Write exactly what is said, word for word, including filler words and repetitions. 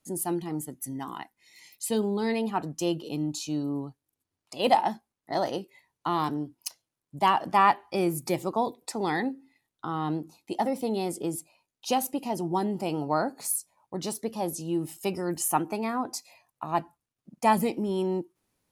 and sometimes it's not. So learning how to dig into data, really, um, that that is difficult to learn. Um, the other thing is, is just because one thing works or just because you've figured something out uh, doesn't mean